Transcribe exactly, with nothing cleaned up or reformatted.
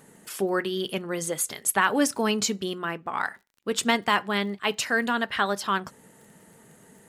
forty in resistance. That was going to be my bar, which meant that when I turned on a Peloton